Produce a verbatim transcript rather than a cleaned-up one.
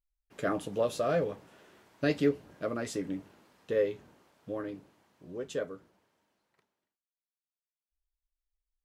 Council Bluffs, Iowa. Thank you. Have a nice evening, day, morning, whichever.